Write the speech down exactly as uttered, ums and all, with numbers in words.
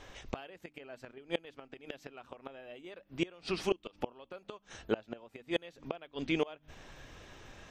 Parece que las reuniones mantenidas en la jornada de ayer dieron sus frutos. Por lo tanto, las negociaciones van a continuar